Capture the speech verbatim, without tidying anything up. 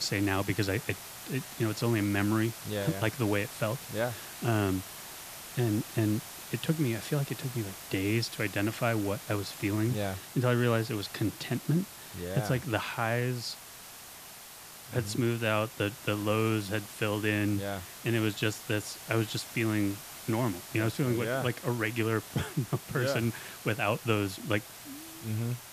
say now because I, it, it, you know, it's only a memory, yeah, yeah. like the way it felt. Yeah. Um, and and it took me. I feel like it took me like days to identify what I was feeling. Yeah. Until I realized it was contentment. Yeah. It's like the highs had mm-hmm. smoothed out, the the lows had filled in, yeah. and it was just this. I was just feeling normal. You know, I was feeling like, yeah. like a regular person yeah. without those like. Mm-hmm.